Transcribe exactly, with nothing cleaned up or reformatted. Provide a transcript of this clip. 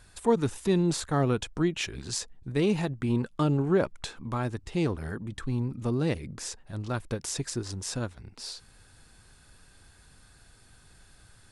For the thin scarlet breeches, they had been unripped by the tailor between the legs and left at sixes and sevens.